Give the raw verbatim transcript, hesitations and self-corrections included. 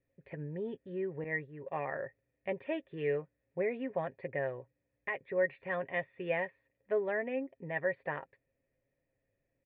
to meet you where you are and take you where you want to go. At Georgetown S C S, the learning never stops.